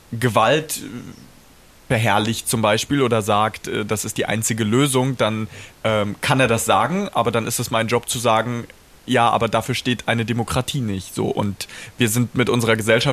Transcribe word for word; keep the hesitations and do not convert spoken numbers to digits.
Gewalt verherrlicht zum Beispiel oder sagt, äh, das ist die einzige Lösung, dann ähm, kann er das sagen, aber dann ist es mein Job zu sagen, ja, aber dafür steht eine Demokratie nicht. So. Und wir sind mit unserer Gesellschaft